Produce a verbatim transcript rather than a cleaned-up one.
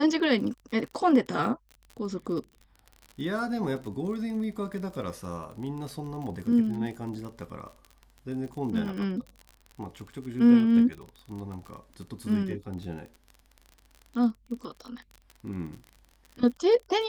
何時ぐらいに、え、混んでた？高速。いやでもやっぱゴールデンウィーク明けだからさ、みんなそんなもう出かけてない感じだったから、うん、全然混んでなかった、うんうん、まあちょくちょく渋滞だったけど、うん、そんななんかずっと続いてる感じじゃない、うん、あ、よかったね。うん。手、手に